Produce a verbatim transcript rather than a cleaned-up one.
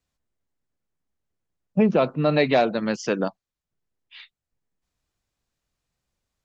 Hiç aklına ne geldi mesela?